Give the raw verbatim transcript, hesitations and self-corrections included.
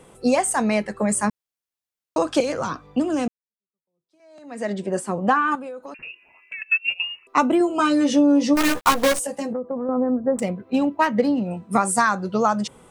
E essa meta começar a... Coloquei lá, não me lembro o que eu coloquei, mas era de vida saudável, eu coloquei... Abril, maio, junho, julho, agosto, setembro, outubro, novembro, dezembro. E um quadrinho vazado do lado de